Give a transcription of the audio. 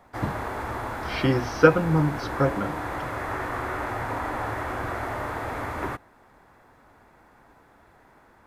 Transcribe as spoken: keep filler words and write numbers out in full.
She's seven months pregnant.